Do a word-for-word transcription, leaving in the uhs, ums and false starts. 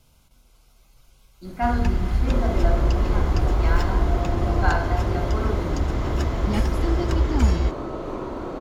In caso di difesa della dottrina cristiana, si parla di apologia.